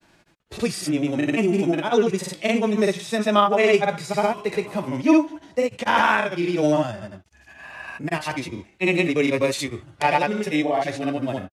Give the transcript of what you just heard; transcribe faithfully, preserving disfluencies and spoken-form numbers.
Please send me woman, any woman. I literally said any woman that you send my way, because I don't think they come from you. They gotta be the one. Not you, anybody but you. I gotta tell you why I just want one.